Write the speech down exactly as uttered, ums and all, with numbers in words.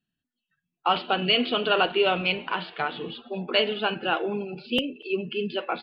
Els pendents són relativament escassos, compresos entre un cinc i un quinze per cent.